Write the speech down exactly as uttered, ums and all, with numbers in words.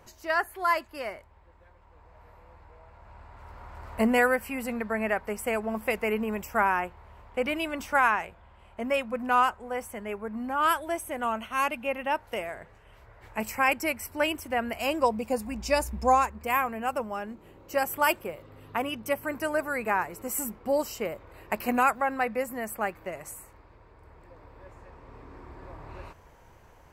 Just like it. And they're refusing to bring it up. They say it won't fit. They didn't even try. They didn't even try. And they would not listen. They would not listen on how to get it up there. I tried to explain to them the angle because we just brought down another one just like it. I need different delivery guys. This is bullshit. I cannot run my business like this.